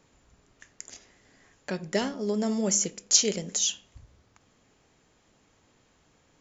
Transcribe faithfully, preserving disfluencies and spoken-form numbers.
когда луномосик челлендж